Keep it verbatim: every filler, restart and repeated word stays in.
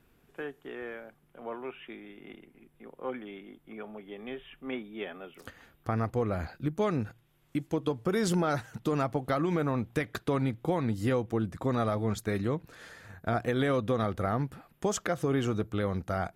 Και όλους οι, όλοι οι ομογενείς με υγεία να ζουν. Πάνω απ' όλα. Λοιπόν, υπό το πρίσμα των αποκαλούμενων τεκτονικών γεωπολιτικών αλλαγών, Στέλιο, ελέω Ντόναλντ Τραμπ, πώς καθορίζονται πλέον τα